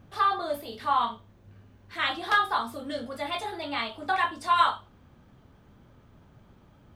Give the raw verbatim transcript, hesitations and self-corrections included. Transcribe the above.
พ่อมือสีทองหายที่ห้องสองศูนย์หนึ่งคุณจะให้ฉันทำยังไงคุณต้องรับผิดชอบ